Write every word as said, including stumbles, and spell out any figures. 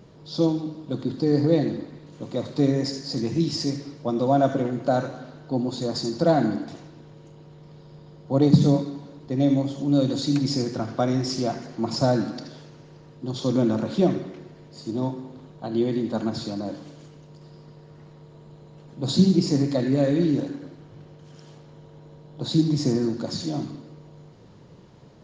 son lo que ustedes ven, lo que a ustedes se les dice cuando van a preguntar cómo se hace un trámite. Por eso tenemos uno de los índices de transparencia más altos, no solo en la región, sino a nivel internacional. Los índices de calidad de vida, los índices de educación,